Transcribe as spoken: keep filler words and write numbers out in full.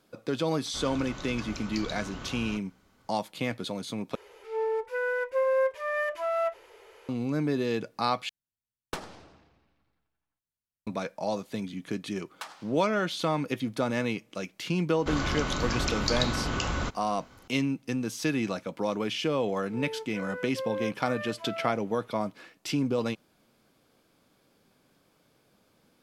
there's only so many things you can do as a team off campus. Only so many play- limited options by all the things you could do. What are some, if you've done any like team building trips or just events uh, in in the city, like a Broadway show or a Knicks game or a baseball game, kind of just to try to work on team building?